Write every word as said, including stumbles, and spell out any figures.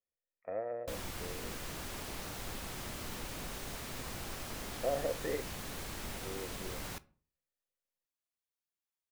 Ah, sí. Ah, sí. Sí, sí.